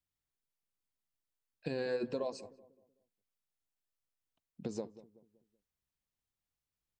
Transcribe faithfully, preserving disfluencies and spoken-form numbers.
آه، دراسة. بالظبط.